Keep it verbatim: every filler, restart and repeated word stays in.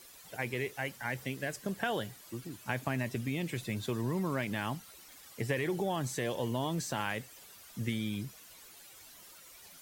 I get it. I, I think that's compelling. Mm-hmm. I find that to be interesting. So the rumor right now is that it'll go on sale alongside the